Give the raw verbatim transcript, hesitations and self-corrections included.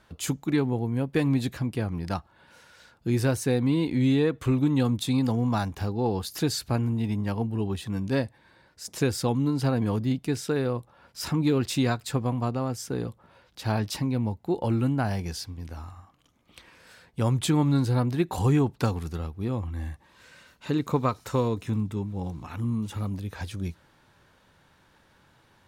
죽 끓여 먹으며 백뮤직 함께합니다. 의사쌤이 위에 붉은 염증이 너무 많다고 스트레스 받는 일 있냐고 물어보시는데 스트레스 없는 사람이 어디 있겠어요. 삼 개월치 약 처방 받아왔어요. 잘 챙겨 먹고 얼른 나야겠습니다. 염증 없는 사람들이 거의 없다고 그러더라고요. 네. 헬리코박터균도 뭐 많은 사람들이 가지고 있고